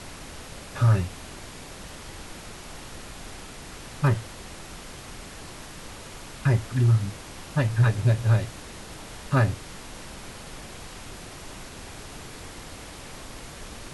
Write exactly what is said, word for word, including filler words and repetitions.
はい。はい。はい。あります。はい。はい。はい。はい。はい。